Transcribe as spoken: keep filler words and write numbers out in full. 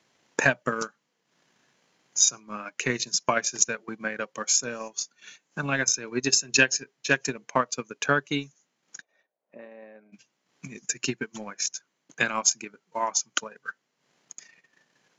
pepper, some uh, Cajun spices that we made up ourselves. And like I said, we just injected, injected in parts of the turkey and to keep it moist and also give it awesome flavor.